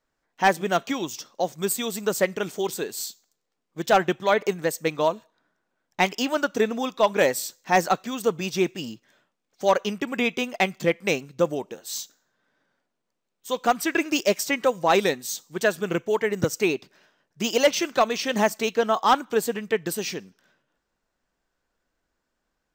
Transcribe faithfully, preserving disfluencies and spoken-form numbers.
has been accused of misusing the central forces which are deployed in West Bengal, and even the Trinamool Congress has accused the B J P for intimidating and threatening the voters. So considering the extent of violence which has been reported in the state, the Election Commission has taken an unprecedented decision